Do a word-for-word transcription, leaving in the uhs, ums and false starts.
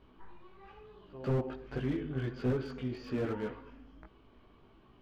топ три грицевский сервер.